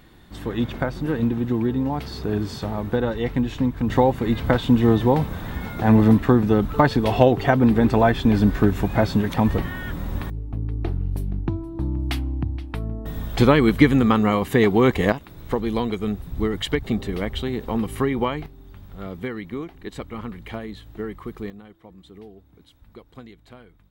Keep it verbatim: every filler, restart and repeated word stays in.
For each passenger, individual reading lights. There's uh, better air conditioning control for each passenger as well, and we've improved the basically the whole cabin ventilation is improved for passenger comfort. Today we've given the Munro a fair workout, probably longer than we're expecting to actually. On the freeway, uh, very good, gets up to one hundred K's very quickly and no problems at all. It's got plenty of tow.